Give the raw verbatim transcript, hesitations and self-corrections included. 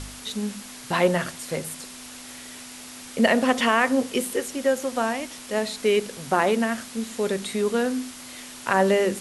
Weihnachtsfest. In ein paar Tagen ist es wieder soweit. Da steht Weihnachten vor der Türe. Alle